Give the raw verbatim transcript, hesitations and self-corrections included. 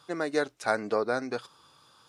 مگر تن دادن به